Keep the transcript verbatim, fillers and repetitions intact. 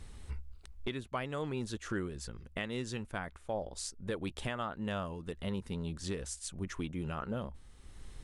It is by no means a truism, and is in fact false, that we cannot know that anything exists which we do not know.